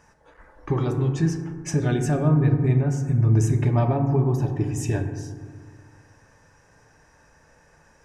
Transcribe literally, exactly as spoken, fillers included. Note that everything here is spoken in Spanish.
Por las noches se realizaban verbenas en donde se quemaban fuegos artificiales.